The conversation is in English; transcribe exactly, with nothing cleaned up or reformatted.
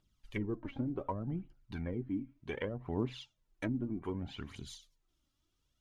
They represent the Army, the Navy, the Air Force, and the Women's Services.